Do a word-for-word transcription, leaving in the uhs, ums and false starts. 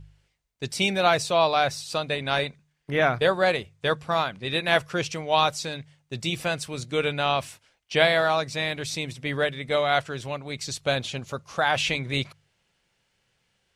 The team that I saw last Sunday night, yeah, they're ready. They're primed. They didn't have Christian Watson. The defense was good enough. Jair Alexander seems to be ready to go after his one-week suspension for crashing the